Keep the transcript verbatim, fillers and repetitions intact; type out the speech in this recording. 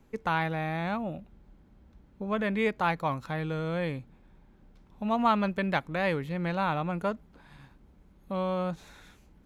ที่ตายแล้วกูว่าแดนดี้ตายก่อนใครเลยเพราะเมื่อวานมันเป็นดักแด้อยู่ใช่ไหมล่ะแล้วมันก็เออ